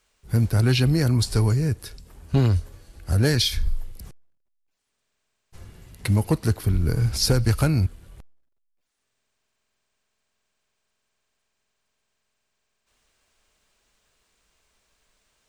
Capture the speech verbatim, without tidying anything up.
فهمت؟ على جميع المستويات. مم. علاش؟ كما قلت لك في سابقا